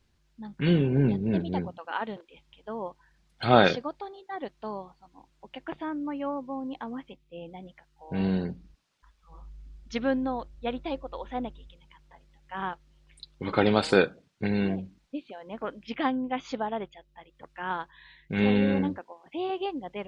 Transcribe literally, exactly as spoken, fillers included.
なんかやってみたことがあるんですけど、はい、仕事になるとそのお客さんの要望に合わせて何かこう、うん、あの自分のやりたいことを抑えなきゃいけなかったりとか。わかります。うん、ですよね。こう時間が縛られちゃったりとか、そういうなんかこう制限が出る